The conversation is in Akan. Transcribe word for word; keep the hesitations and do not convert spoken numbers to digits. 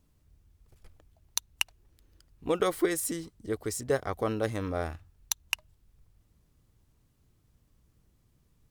Mo dɔfo esi yɛ Kwesi da Akɔndɔ Hembaa.